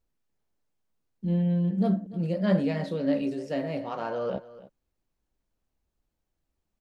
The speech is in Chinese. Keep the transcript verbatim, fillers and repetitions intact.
嗯，那你那你刚才说的那个意思是在那里华达州的。